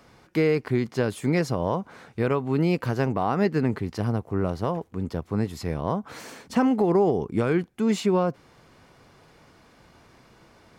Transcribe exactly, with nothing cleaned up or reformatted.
개의 글자 중에서 여러분이 가장 마음에 드는 글자 하나 골라서 문자 보내주세요. 참고로 열두 시와